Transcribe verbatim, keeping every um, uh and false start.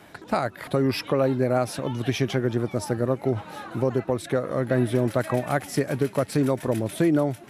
Tak, to już kolejny raz od dwa tysiące dziewiętnastego roku Wody Polskie organizują taką akcję edukacyjno-promocyjną.